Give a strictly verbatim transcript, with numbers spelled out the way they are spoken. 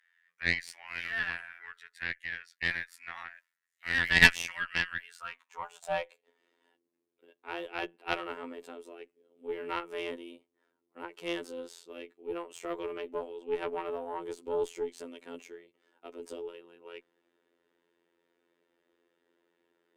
baseline yeah. of what Georgia Tech is, and it's not. Yeah, they have short memories. Like, Georgia Tech, I, I, I don't know how many times, like, we are not Vandy, we're not Kansas. Like, we don't struggle to make bowls. We have one of the longest bowl streaks in the country up until lately. Like,